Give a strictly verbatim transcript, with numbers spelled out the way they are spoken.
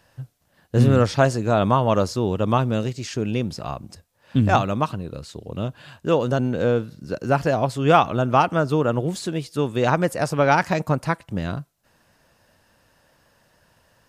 Das ist mhm. mir doch scheißegal, dann machen wir das so. Dann mache ich mir einen richtig schönen Lebensabend. Mhm. Ja, und dann machen die das so, ne? So, und dann äh, sagt er auch so, ja, und dann warten wir so, dann rufst du mich so, wir haben jetzt erst aber gar keinen Kontakt mehr.